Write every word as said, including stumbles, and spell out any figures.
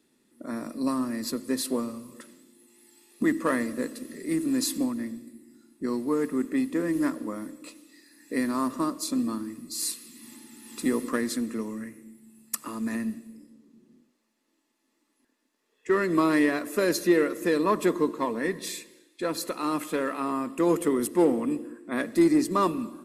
uh, lies of this world. We pray that even this morning, your word would be doing that work in our hearts and minds to your praise and glory. Amen. During my uh, first year at theological college, just after our daughter was born, uh, Dee Dee's mum